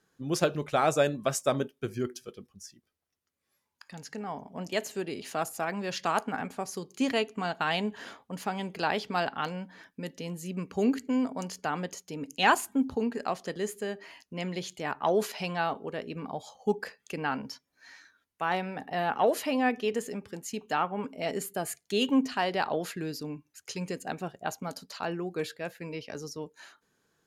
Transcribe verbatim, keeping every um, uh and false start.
Muss halt nur klar sein, was damit bewirkt wird im Prinzip. Ganz genau. Und jetzt würde ich fast sagen, wir starten einfach so direkt mal rein und fangen gleich mal an mit den sieben Punkten und damit dem ersten Punkt auf der Liste, nämlich der Aufhänger oder eben auch Hook genannt. Beim äh, Aufhänger geht es im Prinzip darum, er ist das Gegenteil der Auflösung. Das klingt jetzt einfach erstmal total logisch, gell, finde ich. Also so